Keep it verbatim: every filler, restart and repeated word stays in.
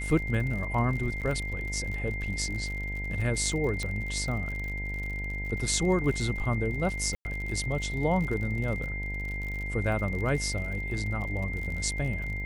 Footmen are armed with breastplates and headpieces, and have swords on each side. But the sword which is upon their left side is much longer than the other, for that on the right side is not longer than a span,